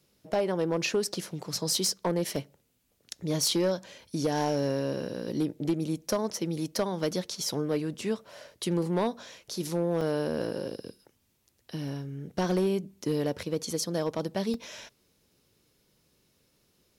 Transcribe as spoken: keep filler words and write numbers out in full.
Pas énormément de choses qui font consensus, en effet. Bien sûr, il y a euh, les, des militantes et militants, on va dire, qui sont le noyau dur du mouvement, qui vont euh, euh, parler de la privatisation d'Aéroports de Paris.